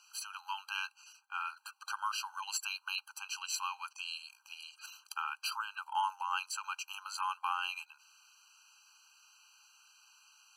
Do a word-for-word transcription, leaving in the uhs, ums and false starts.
student loan debt. Uh, commercial real estate may potentially slow with the, the uh, trend of online, so much Amazon buying and